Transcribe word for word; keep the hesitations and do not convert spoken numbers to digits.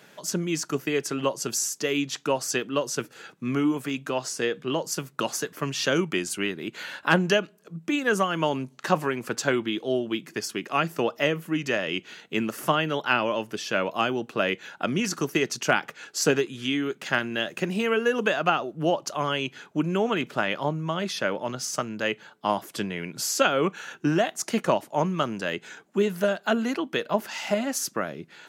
Lots of musical theatre, lots of stage gossip, lots of movie gossip, lots of gossip from showbiz, really. And um, being as I'm on covering for Toby all week this week, I thought every day in the final hour of the show I will play a musical theatre track so that you can uh, can hear a little bit about what I would normally play on my show on a Sunday afternoon. So let's kick off on Monday with uh, a little bit of Hairspray.